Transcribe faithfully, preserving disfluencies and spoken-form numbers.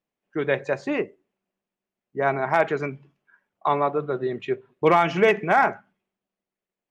gödəkçəsi, yəni hər kəsin anladığı da deyim ki, branşletlə